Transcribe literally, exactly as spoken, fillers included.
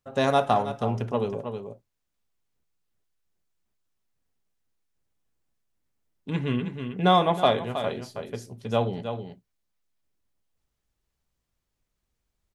terra natal, então não tem problema. Uhum. Uhum. Não, não faz, não faz. Não faz. Não fiz algum.